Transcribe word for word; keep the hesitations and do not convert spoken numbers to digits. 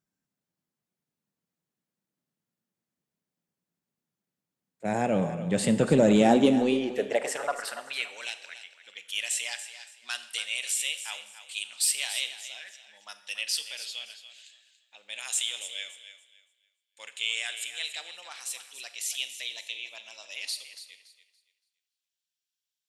Claro, yo siento que lo haría alguien muy, tendría que ser una persona muy ególatra, que lo que quiera sea mantenerse, aunque no sea él, ¿sabes? Como mantener su persona. Al menos así yo lo veo. Porque al fin y al cabo no vas a ser tú la que sienta y la que viva nada de eso. Porque